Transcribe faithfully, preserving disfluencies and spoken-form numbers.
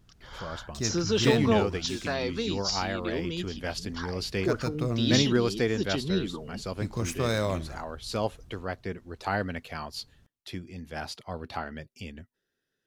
此次收购旨在为其流媒体平台扩充迪士尼自制内容。Questo è on our self-directed retirement accounts to invest our retirement in